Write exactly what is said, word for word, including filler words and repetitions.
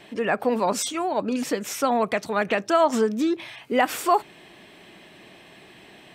de la Convention en mille sept cent quatre-vingt-quatorze dit « La force